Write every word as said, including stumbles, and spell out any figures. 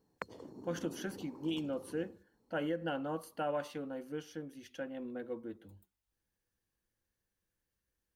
Pośród wszystkich dni i nocy ta jedna noc stała się najwyższym ziszczeniem mego bytu.